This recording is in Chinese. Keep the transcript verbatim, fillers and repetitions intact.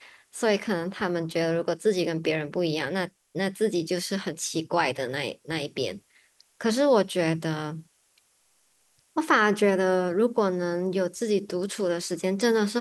所以可能他们觉得如果自己跟别人不一样，那那自己就是很奇怪的那一那一边。可是我觉得，我反而觉得，如果能有自己独处的时间，真的是